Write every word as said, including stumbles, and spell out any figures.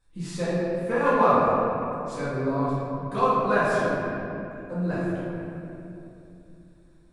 He said, "Farewell," said the lad, "God bless you," and left.